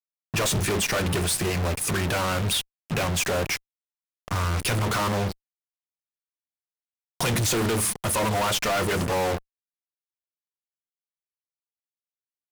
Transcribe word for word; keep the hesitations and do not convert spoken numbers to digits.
Justin Fields tried to give us the game like three times down the stretch. Uh, Kevin O'Connell, playing conservative. I thought on the last drive we had the ball